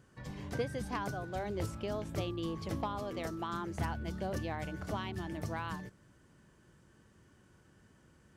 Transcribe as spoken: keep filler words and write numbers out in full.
This is how they'll learn the skills they need to follow their moms out in the goat yard and climb on the rock.